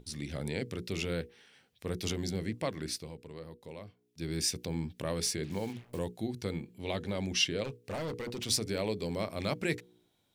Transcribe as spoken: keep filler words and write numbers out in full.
zlyhanie, pretože, pretože my sme vypadli z toho prvého kola. V deväťdesiatom práve siedmom roku ten vlak nám ušiel práve preto, čo sa dialo doma a napriek